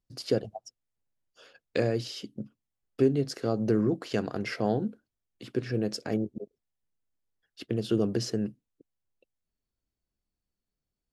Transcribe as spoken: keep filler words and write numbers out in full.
Ja, der hat äh, ich bin jetzt grad „The Rookie“ am Anschauen. Ich bin schon jetzt ein ich bin jetzt sogar 'n bisschen